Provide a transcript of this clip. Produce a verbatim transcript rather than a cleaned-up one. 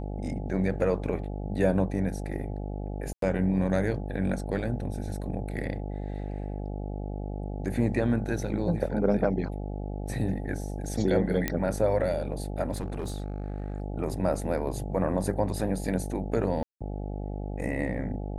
y de un día para otro ya no tienes que estar en un horario en la escuela, entonces es como que definitivamente es algo Un, un gran diferente. cambio. Sí, es, es un Sí, un cambio gran y cambio. más ahora a, los, a nosotros, los más nuevos. Bueno, no sé cuántos años tienes tú, pero eh,